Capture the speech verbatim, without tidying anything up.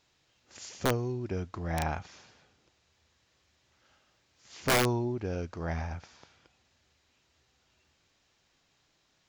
photograph, photograph.